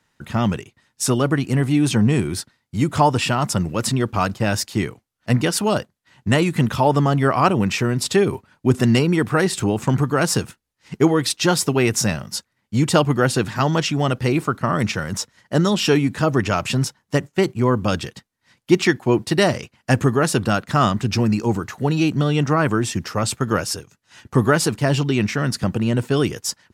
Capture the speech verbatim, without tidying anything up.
or comedy, celebrity interviews or news, you call the shots on what's in your podcast queue. And guess what? Now you can call them on your auto insurance too with the Name Your Price tool from Progressive. It works just the way it sounds. You tell Progressive how much you want to pay for car insurance, and they'll show you coverage options that fit your budget. Get your quote today at Progressive dot com to join the over twenty-eight million drivers who trust Progressive. Progressive Casualty Insurance Company and Affiliates.